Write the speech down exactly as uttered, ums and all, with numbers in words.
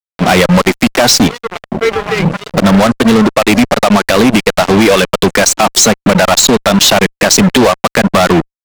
ayam modifikasi. Penemuan penyelundupan ini pertama kali diketahui oleh petugas Afsek Bandara Sultan Syarif Qasim kedua Pekanbaru